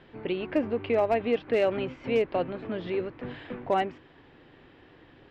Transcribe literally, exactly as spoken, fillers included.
prikaz, dok je ovaj virtuelni svijet, odnosno život kojem